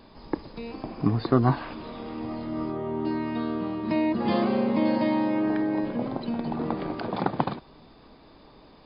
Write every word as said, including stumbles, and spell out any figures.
もう一度な。